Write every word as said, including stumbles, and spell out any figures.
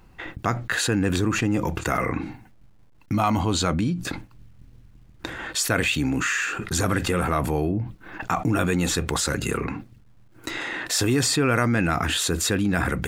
Pak se nevzrušeně optal. Mám ho zabít? Starší muž zavrtěl hlavou a unaveně se posadil. Svěsil ramena, až se celý nahrbil.